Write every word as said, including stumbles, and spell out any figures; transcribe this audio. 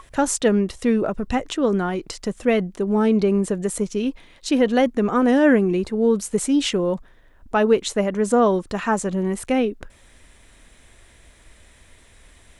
Customed through a perpetual night to thread the windings of the city, she had led them unerringly towards the seashore, by which they had resolved to hazard an escape.